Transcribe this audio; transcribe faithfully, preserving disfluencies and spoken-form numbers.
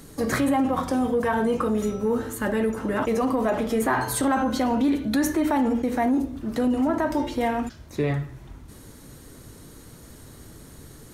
C'est très important, regardez comme il est beau, sa belle couleur. Et donc on va appliquer ça sur la paupière mobile de Stéphanie. Stéphanie, donne-moi ta paupière. Tiens.